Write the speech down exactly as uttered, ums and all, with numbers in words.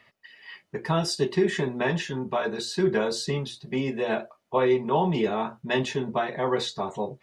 The constitution mentioned by the Suda seems to be the oinomia mentioned by Aristotle.